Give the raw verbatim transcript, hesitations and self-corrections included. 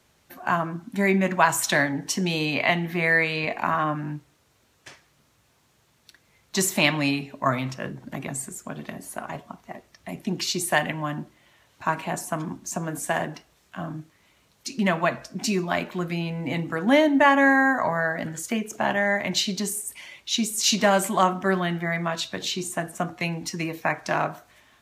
um, very Midwestern to me, and very um, just family oriented, I guess is what it is. So I love that. I think she said in one podcast, some someone said, um, you know, what do you like, living in Berlin better or in the States better? And she just, she, she does love Berlin very much, but she said something to the effect of,